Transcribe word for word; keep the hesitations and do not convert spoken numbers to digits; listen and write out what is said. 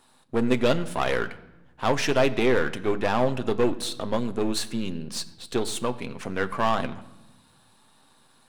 When the gun fired, how should I dare to go down to the boats among those fiends still smoking from their crime?